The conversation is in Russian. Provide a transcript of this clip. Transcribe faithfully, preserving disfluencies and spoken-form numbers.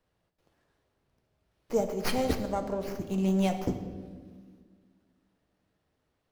Ты отвечаешь на вопросы или нет?